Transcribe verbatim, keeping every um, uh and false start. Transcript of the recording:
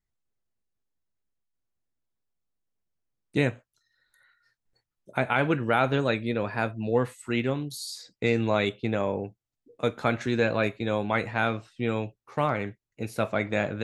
Yeah. I, I would rather like, you know, have more freedoms in like, you know, a country that like, you know, might have, you know, crime and stuff like that